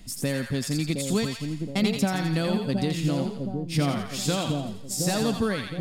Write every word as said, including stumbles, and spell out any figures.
therapist, and you can switch anytime, no additional charge. So celebrate